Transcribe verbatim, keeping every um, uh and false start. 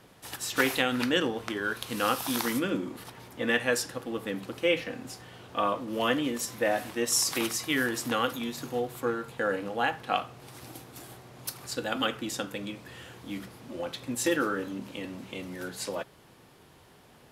straight down the middle here cannot be removed, and that has a couple of implications. Uh, one is that this space here is not usable for carrying a laptop. So that might be something you, you want to consider in, in, in your selection.